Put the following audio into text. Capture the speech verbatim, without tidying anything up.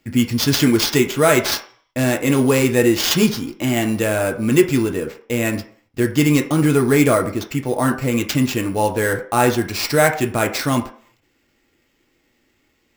be consistent with states' rights uh, in a way that is sneaky and uh, manipulative, and they're getting it under the radar because people aren't paying attention while their eyes are distracted by Trump